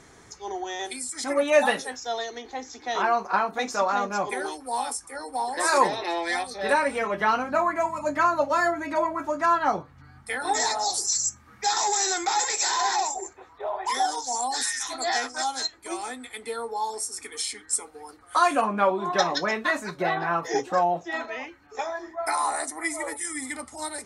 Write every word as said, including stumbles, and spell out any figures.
gonna win. He's no, he isn't. X L A, I mean, K C K. I don't. I don't think so. I don't know. Daryl Walsh. Daryl Walsh. No. Get out of here, Logano. No, we're going with Logano. Why are they going with Logano? Daryl Walsh. Go with him, baby. Go. Daryl Walsh is gonna take out a gun, and Daryl Walsh is gonna shoot someone. I don't know who's gonna win. This is getting out of control. No, that's what he's gonna do. He's gonna pull out a